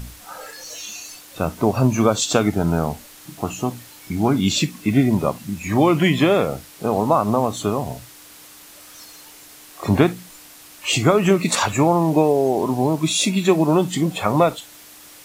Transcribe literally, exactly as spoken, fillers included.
자, 또 한 주가 시작이 됐네요. 벌써 유월 이십일일입니다. 유월도 이제 얼마 안 남았어요. 근데 비가 요즘 이렇게 자주 오는 거를 보면 그 시기적으로는 지금 장마